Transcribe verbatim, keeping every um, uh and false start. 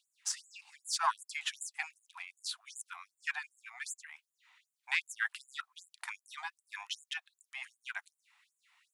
Seeing itself teaches influence wisdom hidden in the mystery. Nature cannot condemn it and judge it to be aesthetic.